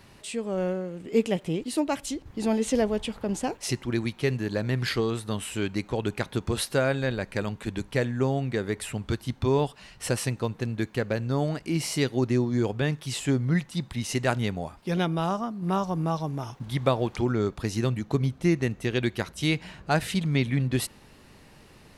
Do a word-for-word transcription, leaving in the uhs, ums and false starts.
Euh, éclatés. Ils sont partis, ils ont laissé la voiture comme ça. C'est tous les week-ends la même chose dans ce décor de carte postale, la calanque de Callongue avec son petit port, sa cinquantaine de cabanons et ses rodéos urbains qui se multiplient ces derniers mois. Il y en a marre, marre, marre, marre. Guy Barotto, le président du comité d'intérêt de quartier, a filmé l'une de ces